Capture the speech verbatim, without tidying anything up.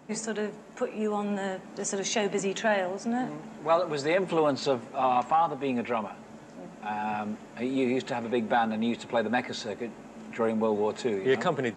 It sort of put you on the, the sort of show-busy trail, wasn't it? Well, it was the influence of our father being a drummer. Um, he used to have a big band and he used to play the Mecca circuit during World War Two. He know? accompanied